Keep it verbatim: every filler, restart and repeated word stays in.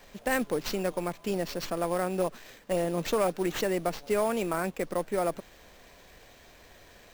Il tempo, il sindaco Martinez sta lavorando eh, non solo alla pulizia dei bastioni ma anche proprio alla